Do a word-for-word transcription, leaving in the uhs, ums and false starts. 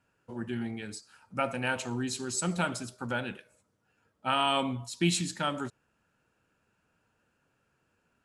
what we're doing is about the natural resource. Sometimes it's preventative. Um, species conversation.